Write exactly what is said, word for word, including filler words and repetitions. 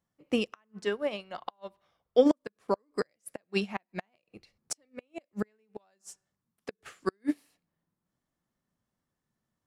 the undoing of all of the progress that we have made. To me, it really was the proof